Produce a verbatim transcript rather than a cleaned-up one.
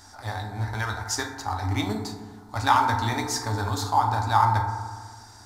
يعني ان احنا نعمل اكسبت على الاجريمنت، وهتلاقي عندك لينكس كذا نسخه، وعندها هتلاقي عندك